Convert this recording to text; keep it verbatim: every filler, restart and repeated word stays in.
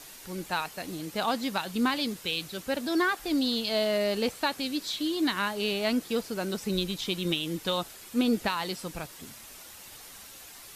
puntata. Niente, oggi va di male in peggio, perdonatemi, eh, l'estate è vicina e anch'io sto dando segni di cedimento mentale soprattutto.